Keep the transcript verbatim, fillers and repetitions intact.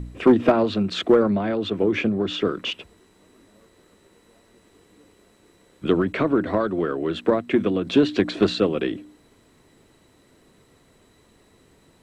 three thousand square miles of ocean were searched. The recovered hardware was brought to the logistics facility.